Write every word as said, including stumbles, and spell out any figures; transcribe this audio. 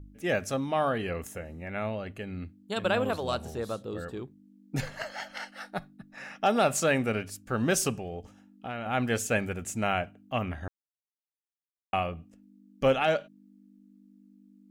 Yeah, it's a Mario thing, you know, like in yeah, in but I would have a lot to say about those where... too. I'm not saying that it's permissible. I'm just saying that it's not unheard. Uh, but I,